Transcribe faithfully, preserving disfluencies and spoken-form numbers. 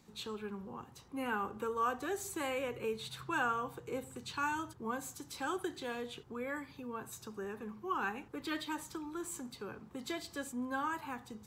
children want. Now, the law does say at age twelve, if the child wants to tell the judge where he wants to live and why, the judge has to listen to him. The judge does not have to